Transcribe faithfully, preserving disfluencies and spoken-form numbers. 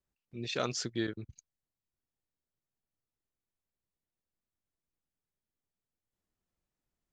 nicht anzugeben.